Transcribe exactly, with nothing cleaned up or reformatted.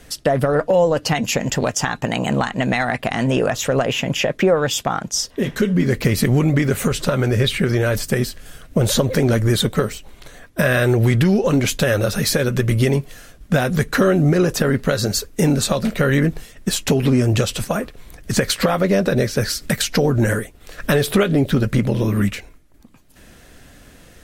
divert all attention to what's happening in Latin America and the U S relationship. Your response? It could be the case. It wouldn't be the first time in the history of the United States when something like this occurs. And we do understand, as I said at the beginning, that the current military presence in the Southern Caribbean is totally unjustified. It's extravagant and it's ex- extraordinary, and it's threatening to the people of the region.